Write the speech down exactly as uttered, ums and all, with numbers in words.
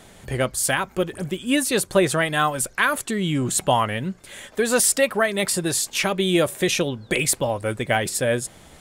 pick up sap, but the easiest place right now is after you spawn in. There's a stick right next to this chubby official baseball that the guy says.